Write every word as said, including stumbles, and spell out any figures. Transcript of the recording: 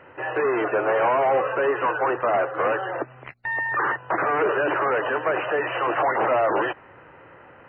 Received, and they all stays on twenty-five, correct? Correct, that's correct. Everybody stays on twenty-five.